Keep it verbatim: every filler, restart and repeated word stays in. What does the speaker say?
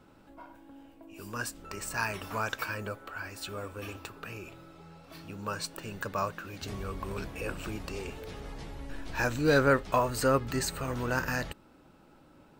You must decide what kind of price you are willing to pay. You must think about reaching your goal every day. Have you ever observed this formula at